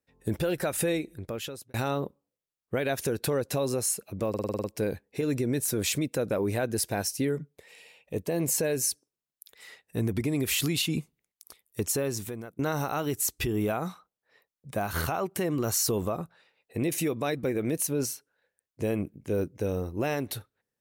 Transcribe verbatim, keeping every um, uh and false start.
In Perek Kaf Hey, in Parshas Behar, right after the Torah tells us about the Heilige Mitzvah of Shemitah that we had this past year, it then says, in the beginning of Shlishi, it says, V'natna ha'aretz pirya, v'achaltem lasova, and if you abide by the mitzvahs, then the, the land